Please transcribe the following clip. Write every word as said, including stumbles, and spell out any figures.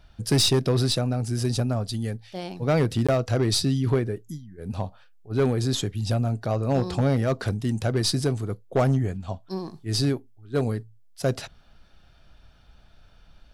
这些都是相当资深相当有经验。对，我刚刚有提到台北市议会的议员我认为是水平相当高的，然后我同样也要肯定台北市政府的官员嗯，也是我认为在台